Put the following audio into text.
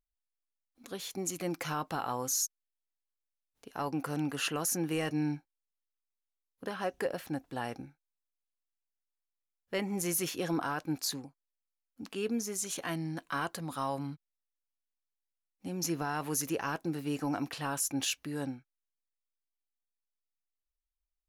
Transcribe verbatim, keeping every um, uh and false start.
Und richten Sie den Körper aus. Die Augen können geschlossen werden oder halb geöffnet bleiben. Wenden Sie sich Ihrem Atem zu und geben Sie sich einen Atemraum. Nehmen Sie wahr, wo Sie die Atembewegung am klarsten spüren.